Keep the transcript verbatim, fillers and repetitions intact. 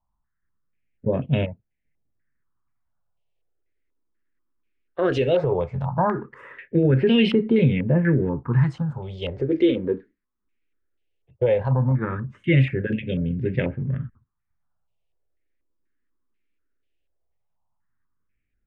我哎，嗯，剪刀手我知道，但是我知道一些电影，但是我不太清楚演这个电影的，对，他的那个现实的那个名字叫什么？